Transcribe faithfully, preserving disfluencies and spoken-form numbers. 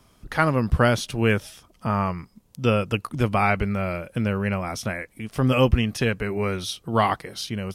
kind of impressed with um, the, the the vibe in the in the arena last night. From the opening tip, it was raucous. You know,